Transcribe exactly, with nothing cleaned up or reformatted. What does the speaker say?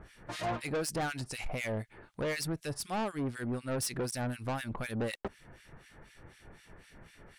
it goes down just a hair. Whereas with the small reverb, you'll notice it goes down in volume quite a bit.